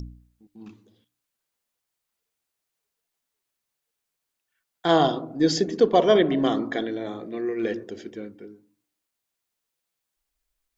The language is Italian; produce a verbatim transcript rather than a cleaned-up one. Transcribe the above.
Ah, ne ho sentito parlare, mi manca, nella- non l'ho letto effettivamente.